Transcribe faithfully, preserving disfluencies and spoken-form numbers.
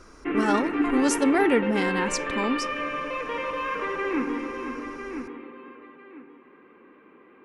Well, who was the murdered man? Asked Holmes.